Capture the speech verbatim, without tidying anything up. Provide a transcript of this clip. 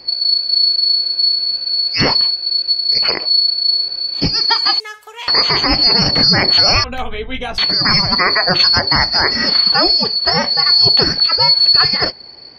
Oh no, babe, we got